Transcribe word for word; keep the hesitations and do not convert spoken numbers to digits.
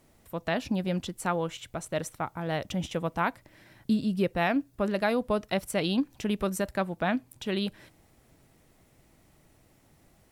też, nie wiem czy całość pasterstwa, ale częściowo tak, i I G P podlegają pod F C I, czyli pod Z K W P, czyli